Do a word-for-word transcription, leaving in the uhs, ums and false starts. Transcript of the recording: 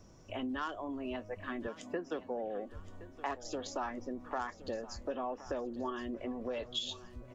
and not only as a kind of physical exercise and practice, but also one in which